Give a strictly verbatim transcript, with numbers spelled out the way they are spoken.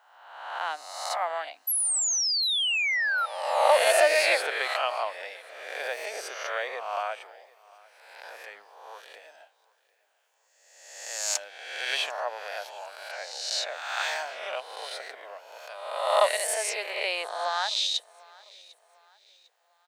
Um, tomorrow morning. It's just a big compound name. I think it's a Dragon module that they worked in. And the mission probably has a longer title. So, you know, of course I could be wrong. And it says here that they launched